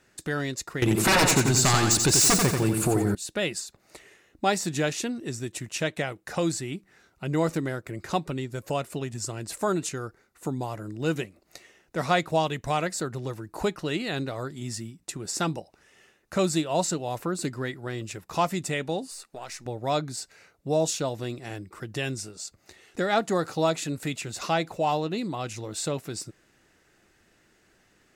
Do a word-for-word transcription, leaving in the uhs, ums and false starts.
experience creating furniture designed specifically for your space. My suggestion is that you check out Cozy, a North American company that thoughtfully designs furniture for modern living. Their high-quality products are delivered quickly and are easy to assemble. Cozy also offers a great range of coffee tables, washable rugs, wall shelving, and credenzas. Their outdoor collection features high-quality modular sofas